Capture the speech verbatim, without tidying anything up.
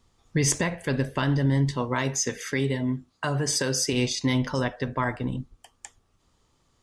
Respect for the fundamental rights of freedom of association and collective bargaining.